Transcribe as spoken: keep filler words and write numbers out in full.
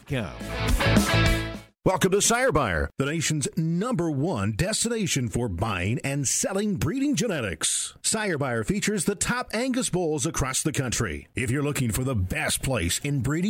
Welcome to Sire Buyer, the nation's number one destination for buying and selling breeding genetics. Sire Buyer features the top Angus bulls across the country. If you're looking for the best place in breeding